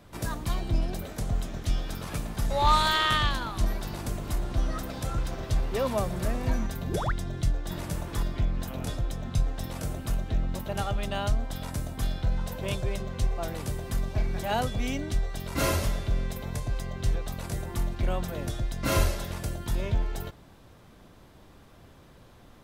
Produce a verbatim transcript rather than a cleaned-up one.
Wow! Yo, ma'am. Punta na kami ng Penguin Parade. Alvin Gromel. Okay?